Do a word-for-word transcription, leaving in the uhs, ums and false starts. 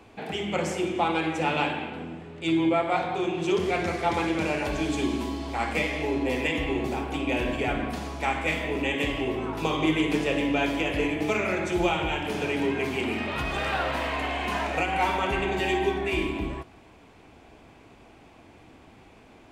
Di persimpangan jalan, ibu bapak tunjukkan rekaman ini pada anak cucu. Kakekmu, nenekmu tak tinggal diam. Kakekmu, nenekmu memilih menjadi bagian dari perjuangan untuk republik ini. Rekaman ini menjadi bukti